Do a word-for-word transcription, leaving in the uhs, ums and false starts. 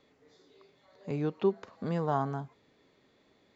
ютуб милана